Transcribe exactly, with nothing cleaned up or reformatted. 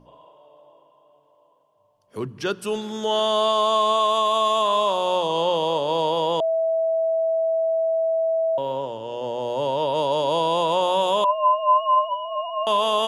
حجة الله